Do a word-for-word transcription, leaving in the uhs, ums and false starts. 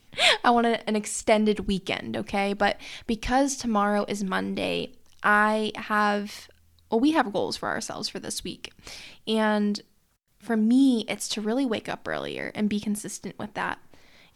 I want a, an extended weekend, okay? But because tomorrow is Monday, I have, well, we have goals for ourselves for this week. And for me, it's to really wake up earlier and be consistent with that.